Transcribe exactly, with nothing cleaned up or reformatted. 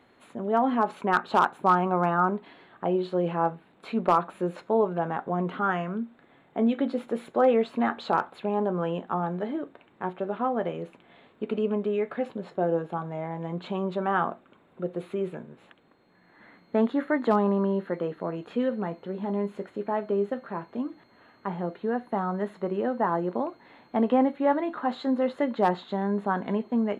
And we all have snapshots lying around. I usually have two boxes full of them at one time. And you could just display your snapshots randomly on the Hoop after the holidays. You could even do your Christmas photos on there and then change them out with the seasons. Thank you for joining me for day forty-two of my three hundred sixty-five days of crafting. I hope you have found this video valuable. And again, if you have any questions or suggestions on anything that